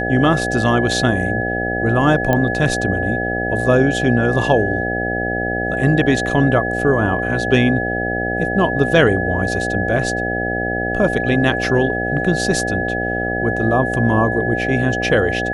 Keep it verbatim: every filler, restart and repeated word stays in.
You must, as I was saying, rely upon the testimony of those who know the whole. That Enderby's conduct throughout has been, if not the very wisest and best, perfectly natural and consistent with the love for Margaret which he has cherished